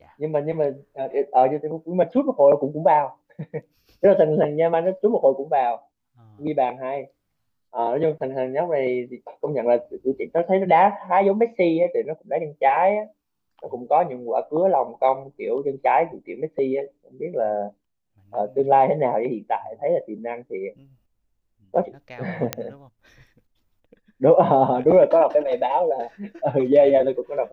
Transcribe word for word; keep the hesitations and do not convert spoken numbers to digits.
Yeah. Nhưng mà nhưng mà ở ờ, nhưng mà shoot một hồi cũng cũng vào. Tức là thằng thằng Yamal nó shoot một hồi cũng vào. Ghi bàn hay. Ờ, nói chung thằng thằng nhóc này thì công nhận là tụi chị nó thấy nó đá khá giống Messi á, thì nó cũng đá chân trái á, nó cũng có những quả cứa lòng cong kiểu chân trái của kiểu Messi á, không biết là uh, tương lai thế nào, chứ hiện tại thấy là tiềm năng thì có nó cao hơn, đúng không? Đúng, uh, đúng rồi, có đọc cái bài báo là ừ, yeah, yeah, tôi cũng có đọc